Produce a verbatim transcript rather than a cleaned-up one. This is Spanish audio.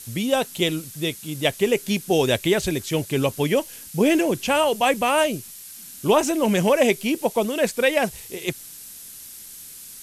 vida que de, de aquel equipo o de aquella selección que lo apoyó, bueno, chao, bye bye. Lo hacen los mejores equipos cuando una estrella... Eh,